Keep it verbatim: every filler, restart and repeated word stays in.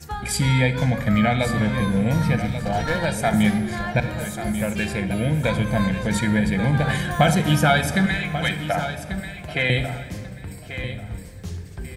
Sí, hay como que mirar las referencias y todas esas también, escuchar de segunda, eso también pues sirve de segunda. Parce, y sabes que me di cuenta que